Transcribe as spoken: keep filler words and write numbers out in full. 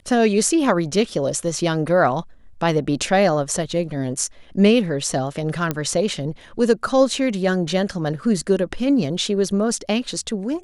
So you see how ridiculous this young girl, by the betrayal of such ignorance, made herself in conversation with a cultured young gentleman whose good opinion she was most anxious to win.